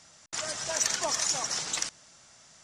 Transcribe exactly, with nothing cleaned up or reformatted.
That's fucked up.